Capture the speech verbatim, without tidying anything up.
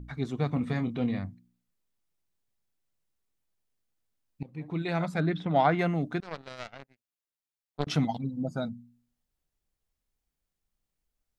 احجز وكده اكون فاهم الدنيا يعني. طب بيكون ليها مثلا لبس معين وكده ولا عادي؟ كوتش معين مثلا؟